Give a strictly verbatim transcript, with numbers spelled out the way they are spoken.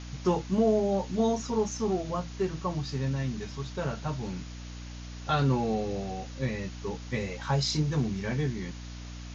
ともうもうそろそろ終わってるかもしれないんで、そしたら多分あのー、えっと、えー、配信でも見られるように